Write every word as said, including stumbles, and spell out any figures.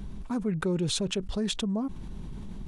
I would go to such a place tomorrow.